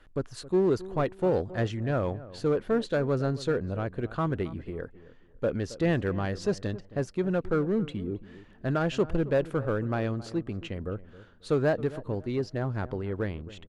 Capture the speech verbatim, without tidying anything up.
But the school is quite full, as you know, so at first I was uncertain that I could accommodate you here. But Miss Stander, my assistant, has given up her room to you, and I shall put a bed for her in my own sleeping chamber, so that difficulty is now happily arranged.